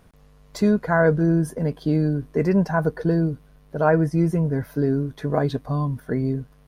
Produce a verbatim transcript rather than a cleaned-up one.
Two caribous in a queue, they didn't have a clue that I was using their flue to write a poem for you.